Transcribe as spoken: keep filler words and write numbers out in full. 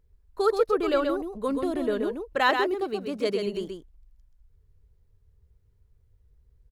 కూచిపూడిలోను, గుంటూరులోను ప్రాథమిక విద్య జరిగింది.